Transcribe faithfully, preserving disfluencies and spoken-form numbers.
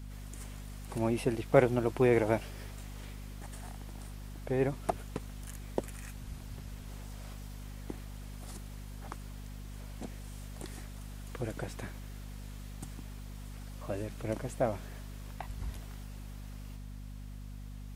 Como dice el disparo, no lo pude grabar, pero por acá está. Joder, por acá estaba.